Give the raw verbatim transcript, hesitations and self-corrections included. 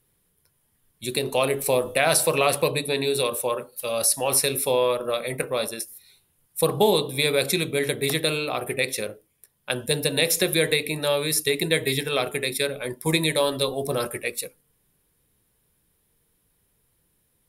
You can call it for DaaS for large public venues or for uh, small cell for uh, enterprises. For both, we have actually built a digital architecture. And then the next step we are taking now is taking that digital architecture and putting it on the open architecture.